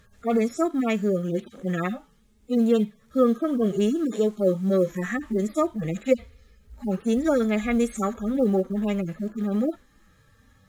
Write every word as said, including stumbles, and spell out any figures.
có đến shop Mai Hường lấy quần áo. Tuy nhiên, Hường không đồng ý mà yêu cầu M và H đến shop để nói chuyện. Khoảng chín giờ ngày hai mươi sáu tháng mười một năm hai nghìn không trăm hai mươi mốt,